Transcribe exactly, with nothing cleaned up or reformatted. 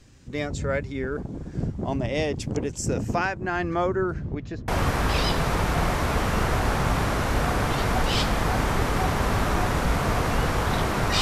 dents right here on the edge, but it's a five nine motor, which is